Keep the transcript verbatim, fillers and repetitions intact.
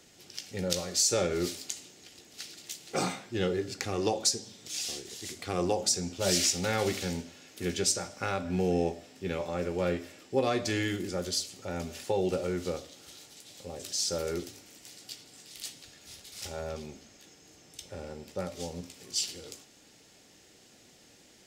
you know, like so, you know, it kind of locks it, sorry, it kind of locks in place, and now we can, you know, just add more, you know, either way. What I do is I just um, fold it over like so, um, and that one is, you know,